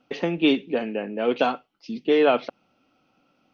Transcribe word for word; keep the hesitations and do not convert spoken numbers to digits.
清潔人人有責，自己垃圾